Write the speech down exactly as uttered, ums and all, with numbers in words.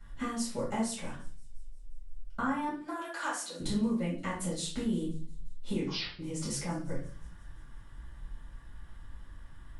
As for Estra, I am not accustomed to moving at such speed. Here, his discomfort.